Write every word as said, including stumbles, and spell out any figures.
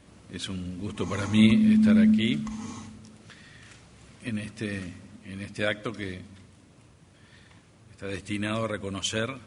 Es un gusto para mí estar aquí en este, en este acto que está destinado a reconocer